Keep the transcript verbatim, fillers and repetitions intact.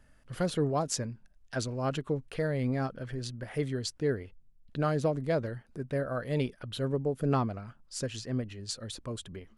Professor Watson, as a logical carrying out of his behaviorist theory, denies altogether that there are any observable phenomena such as images are supposed to be.